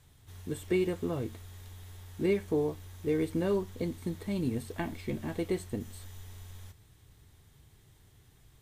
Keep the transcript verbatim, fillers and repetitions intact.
the speed of light. Therefore, there is no instantaneous action at a distance.